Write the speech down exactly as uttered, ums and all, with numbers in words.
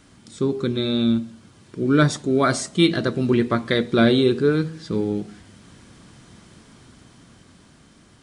So kena ulas kuat sikit ataupun boleh pakai plier ke. So